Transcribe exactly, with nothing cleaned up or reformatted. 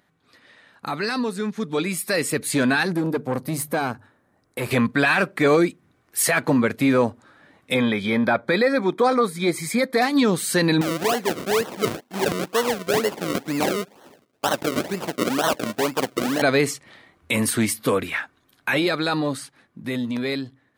Hablamos de un futbolista excepcional, de un deportista ejemplar que hoy se ha convertido en leyenda. Pelé debutó a los diecisiete años en el Mundial de Suecia y anotó dos goles en la final para que Brasil se coronara campeón por primera vez en su historia. Ahí hablamos del nivel